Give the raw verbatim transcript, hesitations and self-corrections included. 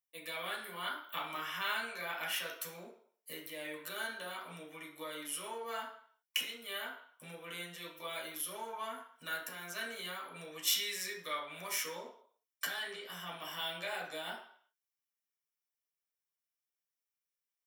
nigabanywa amahanga ashatu erya Uganda omu buri gwa izooba, Kenya omu burengye bwa izooba na Tanzania omu bukiizi bwa bumosho. Kandi aha mahanga aga